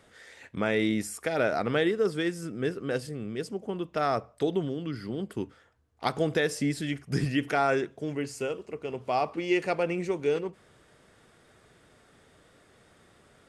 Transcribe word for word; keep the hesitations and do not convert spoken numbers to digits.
Mas, cara, na maioria das vezes, mesmo, assim, mesmo quando tá todo mundo junto, acontece isso de, de ficar conversando, trocando papo e acaba nem jogando